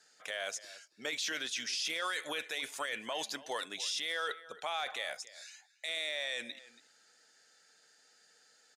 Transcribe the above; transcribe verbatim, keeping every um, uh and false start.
Make sure that you share it with a friend. Most importantly, share the podcast. And